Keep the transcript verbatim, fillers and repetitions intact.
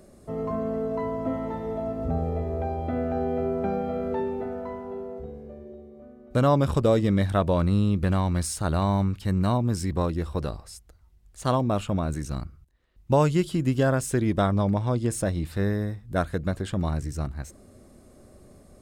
به نام خدای مهربانی، به نام سلام که نام زیبای خداست. سلام بر شما عزیزان. با یکی دیگر از سری برنامه‌های صحیفه در خدمت شما عزیزان هست.